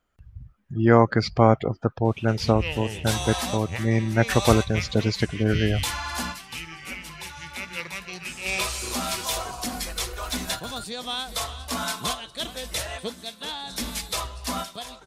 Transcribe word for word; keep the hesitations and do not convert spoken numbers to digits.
York is part of the Portland-South Portland-Biddeford, Maine Metropolitan Statistical Area. ¿Cómo se llama?